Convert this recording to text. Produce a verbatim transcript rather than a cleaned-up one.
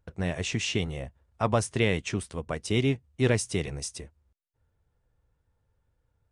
ощущение, обостряя чувство потери и растерянности.